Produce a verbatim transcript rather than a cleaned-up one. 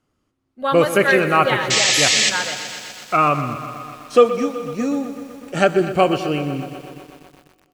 One Both fiction for, and not yeah, fiction. Yes, yeah. Not it. Um, so you you have been publishing